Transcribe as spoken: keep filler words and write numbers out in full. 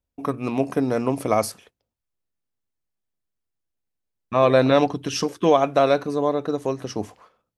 ممكن ممكن النوم في العسل. اه، لان انا ما كنتش شفته وعدى عليا كذا مره كده فقلت اشوفه.